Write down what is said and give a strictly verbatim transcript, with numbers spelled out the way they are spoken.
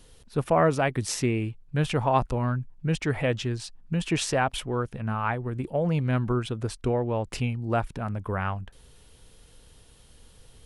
So far as I could see, Mister Hawthorne, Mister Hedges, Mister Sapsworth, and I were the only members of the Storwell team left on the ground.